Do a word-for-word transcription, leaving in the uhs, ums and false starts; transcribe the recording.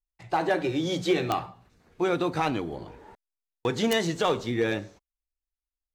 大家给个意见嘛，不要都看着我嘛。我今天是召集人，